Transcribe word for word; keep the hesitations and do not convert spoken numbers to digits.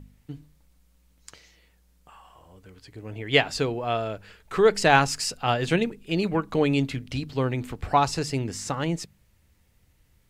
Oh, there was a good one here. Yeah, so uh, Kurux asks, uh, is there any, any work going into deep learning for processing the science